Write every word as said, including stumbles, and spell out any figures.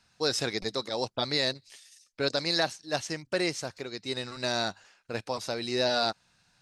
puede ser que te toque a vos también, pero también las, las empresas creo que tienen una responsabilidad